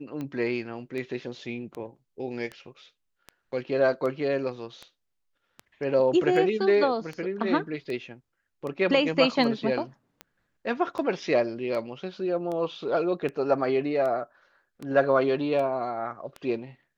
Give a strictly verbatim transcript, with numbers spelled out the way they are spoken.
Un Play, ¿no? Un PlayStation cinco o un Xbox. Cualquiera, cualquiera de los dos. Pero ¿Y de esos preferible, dos? preferible el Ajá. PlayStation. ¿Por qué? Porque es más ¿PlayStation es mejor? comercial. Es más comercial, digamos. Es, digamos, algo que to- la mayoría, la mayoría obtiene.